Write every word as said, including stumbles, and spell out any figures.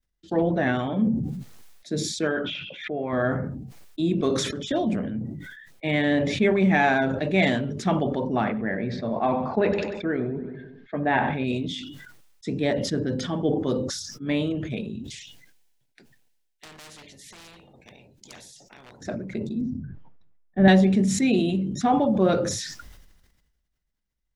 scroll down to search for ebooks for children. And here we have, again, the Tumble Book Library. So I'll click through from that page to get to the Tumble Books main page. And as you can see, okay, yes, I will accept the cookies. And as you can see, Tumble Books